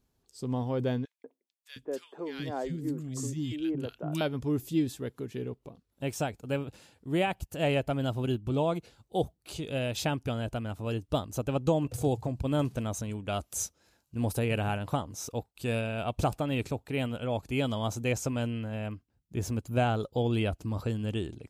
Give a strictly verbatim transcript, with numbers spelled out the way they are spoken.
Så man har ju den det, det tunga ljudskivlet där. Och även på Refuse Records i Europa. Exakt. Och det, React är ett av mina favoritbolag och eh, Champion är ett av mina favoritband. Så att det var de två komponenterna som gjorde att nu måste jag ge det här en chans. Och eh, plattan är ju klockren rakt igenom. Alltså det är som en... Eh, Det är som ett väloljat maskineri.